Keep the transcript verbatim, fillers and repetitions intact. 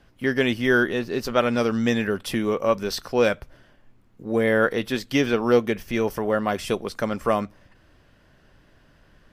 you're going to hear, it's about another minute or two of this clip where it just gives a real good feel for where Mike Shildt was coming from.